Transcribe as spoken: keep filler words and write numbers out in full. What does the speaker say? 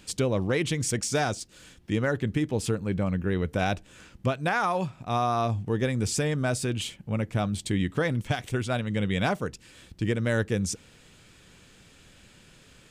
still a raging success. The American people certainly don't agree with that. But now uh, we're getting the same message when it comes to Ukraine. In fact, there's not even going to be an effort to get Americans